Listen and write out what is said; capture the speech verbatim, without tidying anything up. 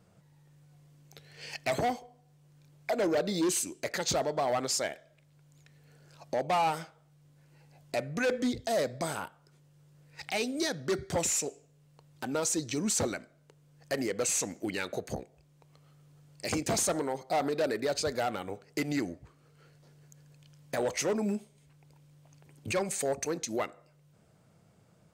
Eho ana Awurade Yesu eka kira baba wa no se oba ebre bi eba enye beposo anase Jerusalem ene ye besom Onyankopon ehintasem no a meda na dia kire Ghana no eniu e wo tworo no mu John four twenty-one